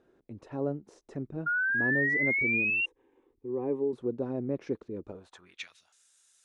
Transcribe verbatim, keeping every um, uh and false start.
In talents, temper, manners, and opinions, the rivals were diametrically opposed to each other.